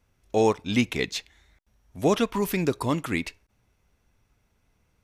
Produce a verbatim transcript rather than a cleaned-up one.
or leakage. Waterproofing the concrete